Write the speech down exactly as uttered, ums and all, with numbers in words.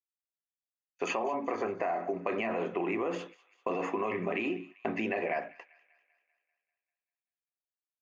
Se solen presentar acompanyades d'olives o de fonoll marí envinagrat.